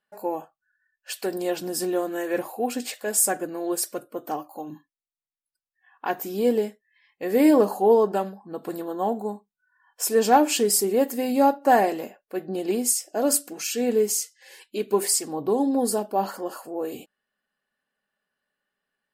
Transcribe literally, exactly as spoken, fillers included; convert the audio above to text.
высоко, что нежно-зеленая верхушечка согнулась под потолком. От ели веяло холодом, но понемногу слежавшиеся ветви ее оттаяли, поднялись, распушились, и по всему дому запахло хвоей.